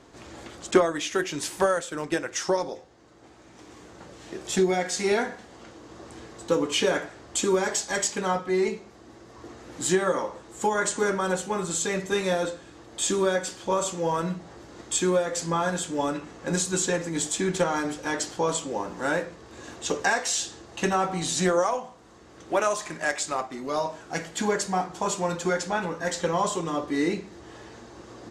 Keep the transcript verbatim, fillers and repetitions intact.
Let's do our restrictions first so we don't get into trouble. Get two x here. Let's double check. two x, x cannot be zero. four x squared minus one is the same thing as two x plus one, two x minus one, and this is the same thing as two times x plus one, right? So x cannot be zero. What else can x not be? Well, I, two x plus one and two x minus one. X can also not be